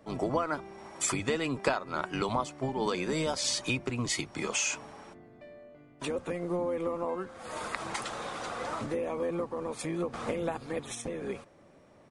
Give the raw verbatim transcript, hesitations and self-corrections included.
En cubana, Fidel encarna lo más puro de ideas y principios. Yo tengo el honor de haberlo conocido en Las Mercedes.